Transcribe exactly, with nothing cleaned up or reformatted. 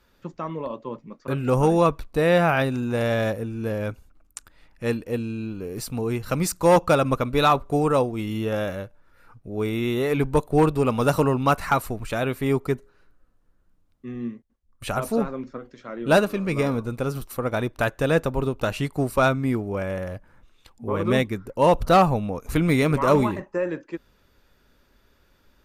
شفت عنه لقطات ما اتفرجتش اللي عليه. هو بتاع ال ال ال ال اسمه ايه خميس كاكا لما كان بيلعب كوره وي ويقلب باكورد ولما دخلوا المتحف ومش عارف ايه وكده امم مش لا بصراحه عارفه. ده ما اتفرجتش عليه لا ده فيلم ولا جامد، لا انت لازم تتفرج عليه. بتاع التلاتة برضو، بتاع شيكو وفهمي و... برضه وماجد، اه بتاعهم فيلم جامد ومعاهم قوي. واحد تالت كده